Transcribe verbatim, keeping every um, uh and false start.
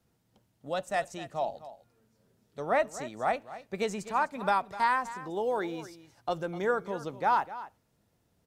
What's that sea called? The Red Sea, right? Because he's talking about past glories of the miracles of God.